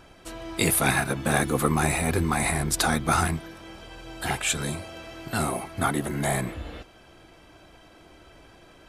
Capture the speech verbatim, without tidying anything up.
If I had a bag over my head and my hands tied behind... Actually, no, not even then.